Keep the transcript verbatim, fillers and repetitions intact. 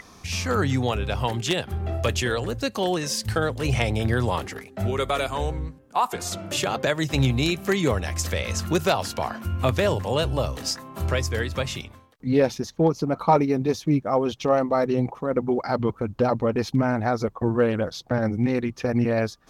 Sure, you wanted a home gym, but your elliptical is currently hanging your laundry. What about a home office? Shop everything you need for your next phase with Valspar. Available at Lowe's. Price varies by Shein. Yes, it's Sports and Macaulay, and this week I was joined by the incredible Abracadabra. This man has a career that spans nearly ten years